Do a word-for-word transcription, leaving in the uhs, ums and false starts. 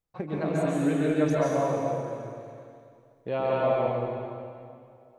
Genau, Steven Ridley gab's auch noch. Ja, wow.